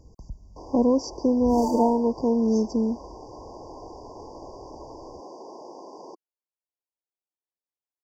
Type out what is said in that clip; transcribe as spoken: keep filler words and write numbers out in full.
Русские мелодрамы, комедии.